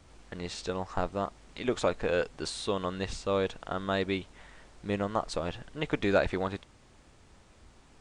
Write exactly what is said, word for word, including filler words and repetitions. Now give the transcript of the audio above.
and you still have that. It looks like uh, the sun on this side and maybe moon on that side, and you could do that if you wanted.